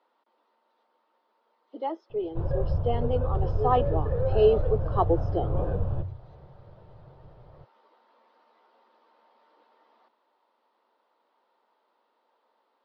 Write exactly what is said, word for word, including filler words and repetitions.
Pedestrians were standing on a sidewalk paved with cobblestone.